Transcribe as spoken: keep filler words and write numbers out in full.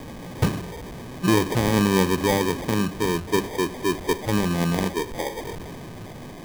The economy of a dog of twenty-four foot six is dependent on agriculture.